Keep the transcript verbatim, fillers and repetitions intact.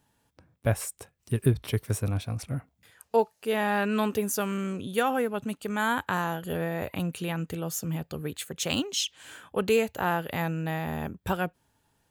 bäst ger uttryck för sina känslor. Och eh, någonting som jag har jobbat mycket med är eh, en klient till oss som heter Reach for Change. Och det är en eh, para-